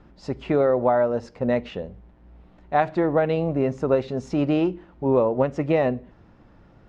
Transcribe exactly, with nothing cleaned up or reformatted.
secure wireless connection. After running the installation C D, we will once again